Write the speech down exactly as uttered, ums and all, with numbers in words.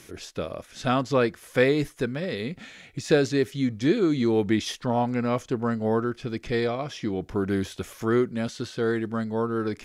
stuff. Sounds like faith to me. He says, if you do, you will be strong enough to bring order to the chaos. You will produce the fruit necessary to bring order to the